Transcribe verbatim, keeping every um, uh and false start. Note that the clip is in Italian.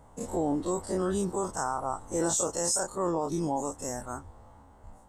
e contro che non gli importava e la sua testa crollò di nuovo a terra.